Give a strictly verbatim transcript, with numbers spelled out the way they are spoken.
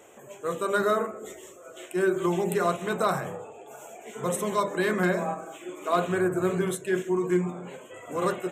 रत्ननगर के लोगों की आत्मीयता है, बरसों का प्रेम है। आज मेरे जन्मदिवस के पूर्व दिन वो रक्त